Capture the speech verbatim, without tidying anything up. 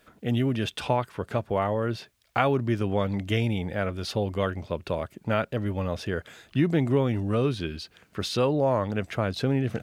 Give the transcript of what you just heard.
and you would just talk for a couple hours, I would be the one gaining out of this whole garden club talk, not everyone else here. You've been growing roses for so long and have tried so many different